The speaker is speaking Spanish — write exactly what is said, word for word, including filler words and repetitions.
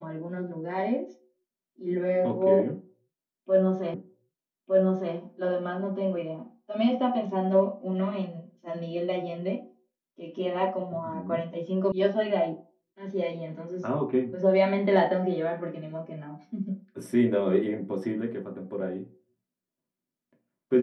algunos lugares y Ok. luego, pues no sé, pues no sé, lo demás no tengo idea. También está pensando uno en San Miguel de Allende, que queda como a Ujú. cuarenta y cinco. Yo soy de ahí, nací ahí, entonces, Ah, ok. pues obviamente la tengo que llevar porque ni modo que no. Sí, no, imposible que falten por ahí. Pues